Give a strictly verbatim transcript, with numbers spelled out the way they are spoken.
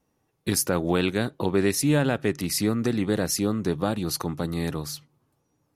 Esta huelga obedecía a la petición de liberación de varios compañeros.